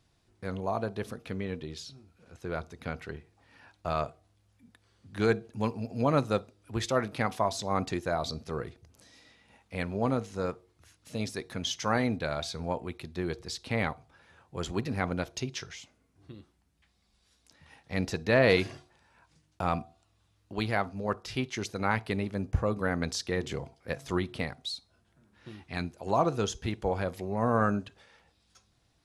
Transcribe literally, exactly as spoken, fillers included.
in a lot of different communities throughout the country. Uh, good, one, one of the, we started Camp Fossil in two thousand three, and one of the things that constrained us and what we could do at this camp was we didn't have enough teachers. Hmm. And today, um, we have more teachers than I can even program and schedule at three camps. Hmm. And a lot of those people have learned